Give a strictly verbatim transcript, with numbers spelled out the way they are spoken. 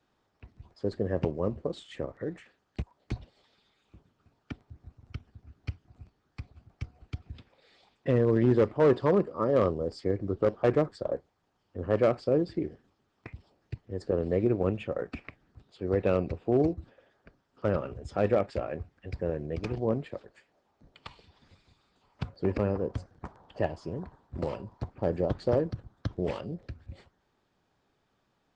So it's going to have a one plus charge. And we're going to use our polyatomic ion list here to look up hydroxide. And hydroxide is here. And it's got a negative one charge. So we write down the full ion. It's hydroxide. And it's got a negative one charge. So we find out that's potassium, one. Hydroxide, one.